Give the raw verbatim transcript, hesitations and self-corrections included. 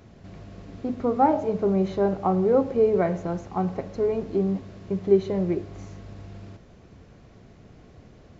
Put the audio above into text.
it provides information on real pay rises on factoring in inflation rates